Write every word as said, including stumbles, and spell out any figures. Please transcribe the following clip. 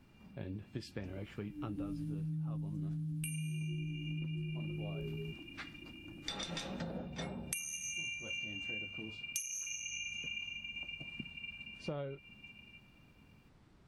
and this spanner actually undoes the hub on the on the blade. Left hand thread, of course. So